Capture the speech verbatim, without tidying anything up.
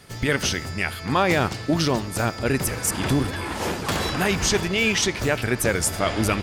W pierwszych dniach maja urządza rycerski turniej. Najprzedniejszy kwiat rycerstwa u zamku